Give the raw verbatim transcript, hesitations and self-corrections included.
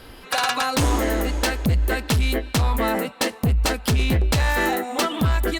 Tá valor, eita, eita aqui, toma, eita, eita aqui, é uma máquina